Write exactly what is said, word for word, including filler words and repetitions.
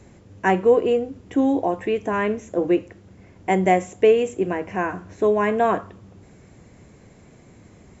I go in two or three times a week and there's space in my car so why not